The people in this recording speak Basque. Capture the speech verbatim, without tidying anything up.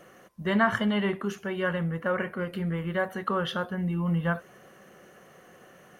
Dena genero ikuspegiaren betaurrekoekin begiratzeko esaten digun irakasleak.